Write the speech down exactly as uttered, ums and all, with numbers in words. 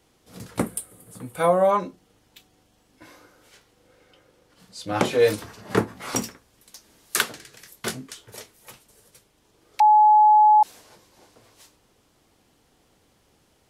Some power on. Smash in. Oops.